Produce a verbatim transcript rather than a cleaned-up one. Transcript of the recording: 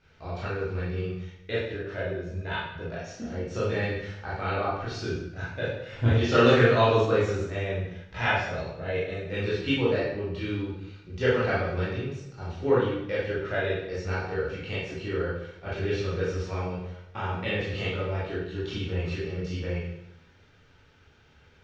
alternative lending if their credit is not the best, right? So then I found about Pursuit. And you start looking at all those places and Pasco, right? And and just people that will do different type of lendings um, for you if your credit is not there, if you can't secure a traditional business loan, um, and if you can't go to like your, your key banks, your M and T Bank.